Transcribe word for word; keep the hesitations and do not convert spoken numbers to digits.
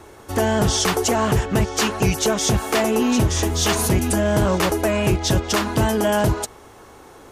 的暑假买记忆教学费，十岁的我背着撞断了。